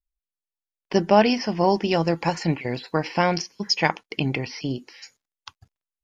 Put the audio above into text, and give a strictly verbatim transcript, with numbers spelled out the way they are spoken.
The bodies of all the other passengers were found still strapped in their seats.